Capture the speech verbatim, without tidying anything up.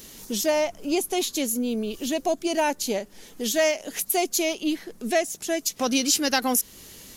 że jesteście z nimi, że popieracie, że chcecie ich wesprzeć. Podjęliśmy taką